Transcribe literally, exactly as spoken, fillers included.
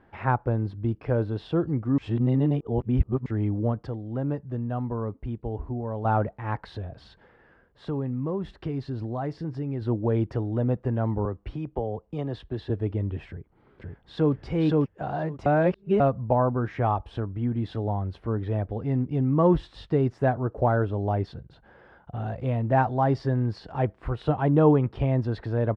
happens because a certain group want to limit the number of people who are allowed access. So in most cases, licensing is a way to limit the number of people in a specific industry. So take, so, uh, take uh, barber shops or beauty salons, for example. In, in most states, that requires a license. Uh, and that license, I for some, I know in Kansas, because I had a